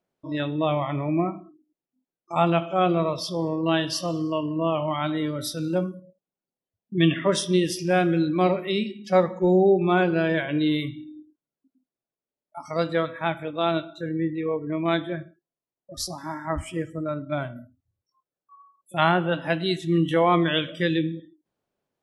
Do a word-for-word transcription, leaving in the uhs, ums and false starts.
رضي الله عنهما قال قال رسول الله صلى الله عليه وسلم من حسن إسلام المرء تركه ما لا يعنيه. أخرجه الحافظان الترمذي وابن ماجه وصححه الشيخ الألباني. فهذا الحديث من جوامع الكلم